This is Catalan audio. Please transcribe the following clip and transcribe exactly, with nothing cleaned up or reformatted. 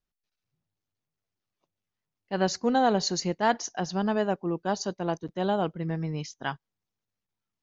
Cadascuna de les societats es van haver de col·locar sota la tutela del primer ministre.